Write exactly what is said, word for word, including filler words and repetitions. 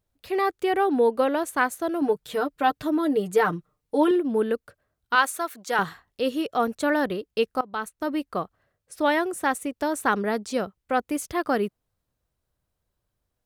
ଦାକ୍ଷିଣାତ୍ୟର ମୋଗଲ ଶାସନମୁଖ୍ୟ ପ୍ରଥମ ନିଜାମ୍ ଉଲ୍ ମୁଲ୍‌କ ଆସଫ୍ ଜାହ୍ ଏହି ଅଞ୍ଚଳରେ ଏକ ବାସ୍ତବିକ ସ୍ୱୟଂଶାସିତ ସାମ୍ରାଜ୍ୟ ପ୍ରତିଷ୍ଠା କରି ।